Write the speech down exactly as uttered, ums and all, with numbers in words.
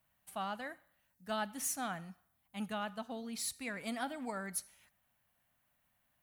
Father, God the Son, and God the Holy Spirit. In other words,